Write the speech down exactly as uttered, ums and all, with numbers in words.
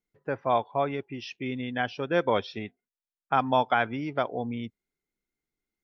اتفاقهای پیشبینی نشده باشید، اما قوی و امید